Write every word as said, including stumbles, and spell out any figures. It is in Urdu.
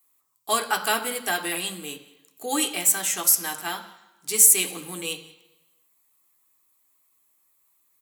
اور اکابر تابعین میں کوئی ایسا شخص نہ تھا جس سے انہوں نے